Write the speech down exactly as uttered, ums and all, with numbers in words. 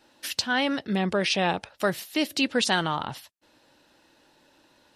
lifetime membership for fifty percent off.